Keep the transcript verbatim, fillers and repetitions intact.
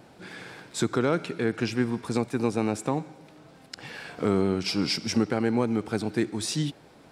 Ce colloque euh, que je vais vous présenter dans un instant, euh, je, je, je me permets moi de me présenter aussi.